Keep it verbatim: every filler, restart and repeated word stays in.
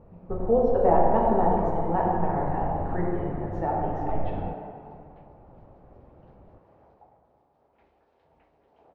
Reports about mathematics in Latin America, the Caribbean and Southeast Asia.